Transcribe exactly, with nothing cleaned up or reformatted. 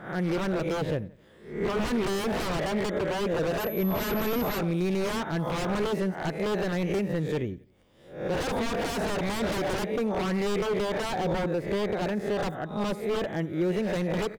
and given location. Human beings have attempted to predict the weather informally for millennia and formally since at least the nineteenth century. Weather forecasts are made by collecting quantitative data about the state, current state of atmosphere and using scientific